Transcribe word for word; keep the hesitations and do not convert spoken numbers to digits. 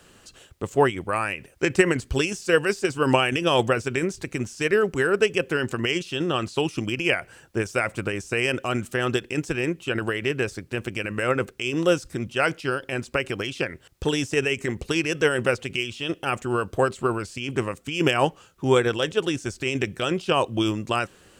before you ride. The Timmins Police Service is reminding all residents to consider where they get their information on social media. This after they say an unfounded incident generated a significant amount of aimless conjecture and speculation. Police say they completed their investigation after reports were received of a female who had allegedly sustained a gunshot wound last